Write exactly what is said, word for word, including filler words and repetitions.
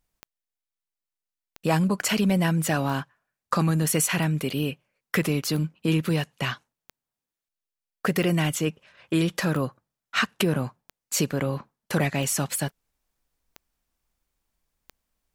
양복 차림의 남자와 검은 옷의 사람들이 그들 중 일부였다. 그들은 아직 일터로, 학교로, 집으로 돌아갈 수 없었다.